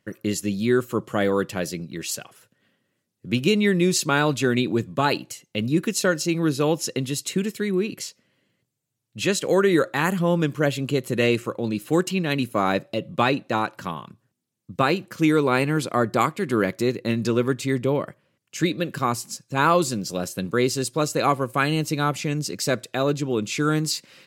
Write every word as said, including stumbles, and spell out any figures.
is the year for prioritizing yourself. Begin your new smile journey with Byte, and you could start seeing results in just two to three weeks. Just order your at-home impression kit today for only fourteen ninety-five at byte dot com. Byte clear aligners are doctor-directed and delivered to your door. Treatment costs thousands less than braces, plus they offer financing options, accept eligible insurance,